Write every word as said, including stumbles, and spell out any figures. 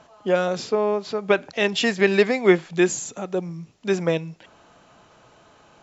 Yeah, so so but and she's been living with this other m- this man.